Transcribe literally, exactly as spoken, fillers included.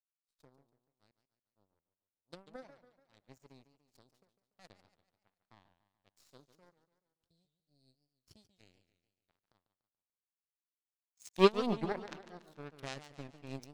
So would you like to learn more by visiting social peta dot com. That's social peta dot com. Scaling your Apple Forecast campaigns